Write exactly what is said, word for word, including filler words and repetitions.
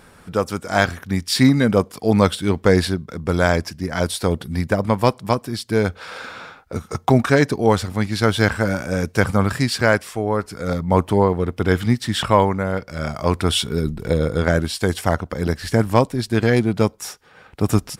dat we het eigenlijk niet zien en dat ondanks het Europese beleid die uitstoot niet daalt. Maar wat, wat is de uh, concrete oorzaak? Want je zou zeggen, uh, technologie schrijdt voort, uh, motoren worden per definitie schoner, uh, auto's uh, uh, rijden steeds vaker op elektriciteit. Wat is de reden dat, dat het